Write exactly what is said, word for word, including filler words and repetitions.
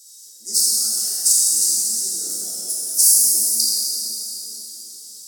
This podcast is a regular vault that's funded entirely.